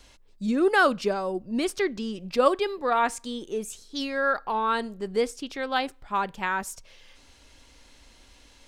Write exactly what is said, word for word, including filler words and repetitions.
You know Joe, Mister D, Joe Dombrowski is here on the This Teacher Life podcast.